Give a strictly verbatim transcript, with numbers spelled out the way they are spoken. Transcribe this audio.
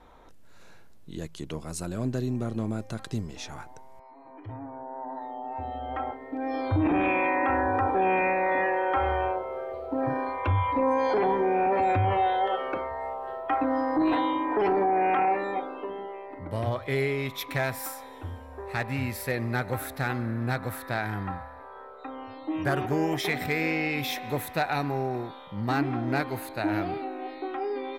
یکی دو غزل آن در این برنامه تقدیم می شود. با هیچ کس حدیث نگفتن نگفتم، در گوش خویش گفتم و من نگفتم.